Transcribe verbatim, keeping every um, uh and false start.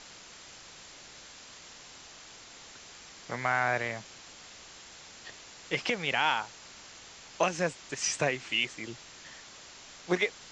Madre. Es que mira, o sea, este sí está difícil. Porque